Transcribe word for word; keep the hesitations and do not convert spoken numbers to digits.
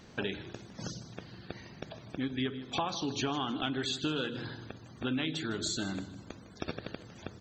The Apostle John understood the nature of sin.